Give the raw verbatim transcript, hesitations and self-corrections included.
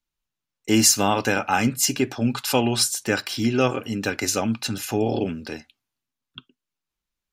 Es war der einzige Punktverlust der Kieler in der gesamten Vorrunde.